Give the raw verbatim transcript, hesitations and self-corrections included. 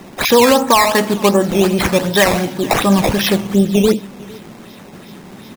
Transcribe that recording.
Solo poche tipologie di sorgenti sono suscettibili